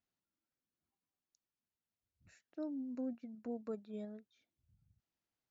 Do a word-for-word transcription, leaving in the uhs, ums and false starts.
что будет буба делать